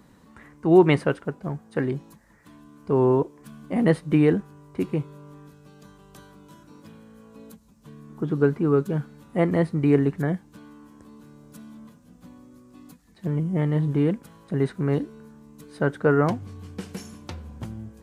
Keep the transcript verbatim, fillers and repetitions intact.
तो वो मैं सर्च करता हूँ। चलिए, तो एन एस डी एल, ठीक है, कुछ गलती हुआ क्या? एन एस डी एल लिखना है। चलिए एन एस डी एल, चलिए इसको मैं सर्च कर रहा हूँ।